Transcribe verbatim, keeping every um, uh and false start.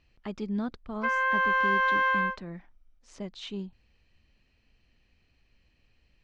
"I did not pause at the gate you enter," said she.